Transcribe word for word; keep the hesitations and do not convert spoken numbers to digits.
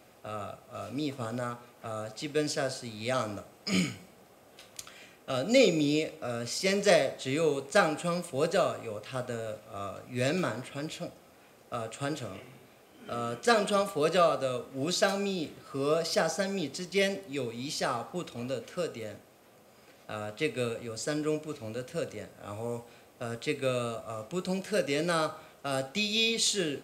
呃呃秘法呢，呃基本上是一样的。呃内密呃现在只有藏传佛教有它的呃圆满传承，呃传承。呃藏传佛教的无上密和下三密之间有以下不同的特点。呃这个有三种不同的特点，然后呃这个呃不同特点呢，呃第一是